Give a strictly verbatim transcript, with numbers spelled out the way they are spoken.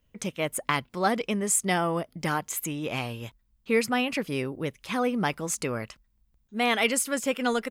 tickets at blood in the snow dot c a. Here's my interview with Kelly Michael Stewart. Man, I just was taking a look at